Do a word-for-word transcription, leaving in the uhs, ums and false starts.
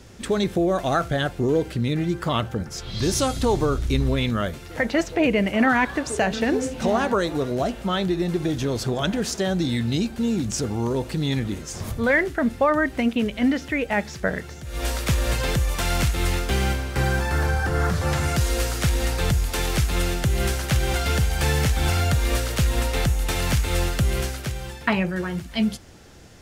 twenty-four R P A P Rural Community Conference this October in Wainwright. Participate in interactive sessions. Collaborate with like-minded individuals who understand the unique needs of rural communities. Learn from forward-thinking industry experts. Hi everyone, I'm